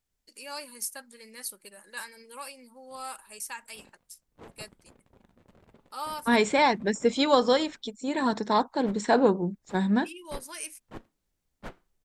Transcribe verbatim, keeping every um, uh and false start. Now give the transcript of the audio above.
ال إيه آي هيستبدل الناس وكده؟ لا، انا من رأيي ان هو هيساعد اي حد بجد يعني. اه في هيساعد، بس في وظائف كتير هتتعطل بسببه، فاهمة؟ في وظائف